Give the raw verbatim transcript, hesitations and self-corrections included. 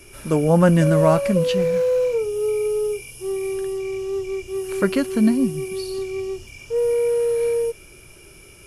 The woman in the rocking chair. Forget the names.